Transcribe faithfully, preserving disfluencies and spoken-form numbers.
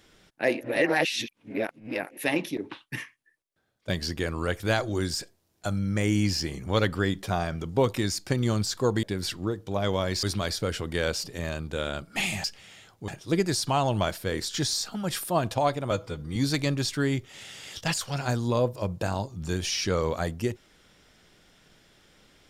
I, I yeah, yeah. Thank you. Thanks again, Rick. That was amazing. What a great time. The book is Pinion Scorbutives. Rick Bleiweiss was my special guest. And uh, man, look at this smile on my face. Just so much fun talking about the music industry. That's what I love about this show. I get